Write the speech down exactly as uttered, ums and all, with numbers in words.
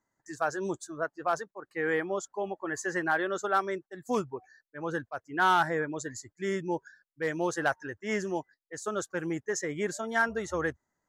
satisfacen mucho, nos satisfacen porque vemos cómo con este escenario no solamente el fútbol, vemos el patinaje, vemos el ciclismo, vemos el atletismo. Esto nos permite seguir soñando y sobre